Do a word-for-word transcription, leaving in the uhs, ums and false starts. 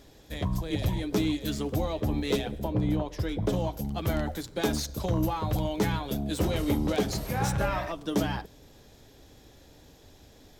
E P M D is a world premiere. From New York, straight talk, America's best. Cold Wild Long Island is where we rest. The style of the rap